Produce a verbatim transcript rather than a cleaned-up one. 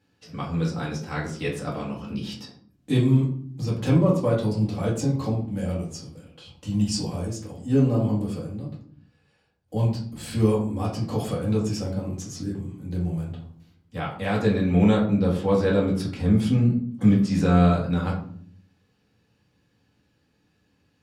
Machen wir es eines Tages, jetzt aber noch nicht. Im September zweitausenddreizehn kommt Merle zur Welt, die nicht so heißt. Auch ihren Namen haben wir verändert. Und für Martin Koch verändert sich sein ganzes Leben in dem Moment. Ja, er hatte in den Monaten davor sehr damit zu kämpfen, mit dieser eine Art